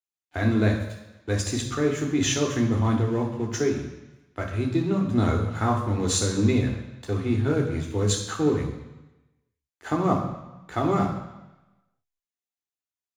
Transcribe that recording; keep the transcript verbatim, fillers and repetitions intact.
and left, lest his prey should be sheltering behind a rock or tree. But he did not know Halfman was so near till he heard his voice calling, "Come up, come up!"